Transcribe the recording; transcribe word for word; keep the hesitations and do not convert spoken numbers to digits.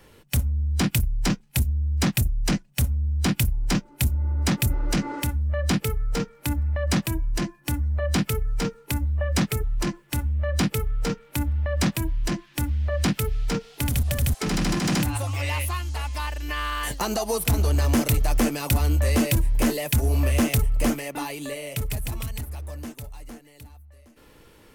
Ando buscando una morrita que me aguante, que le fume, que me baile, que se amanezca conmigo allá en el after.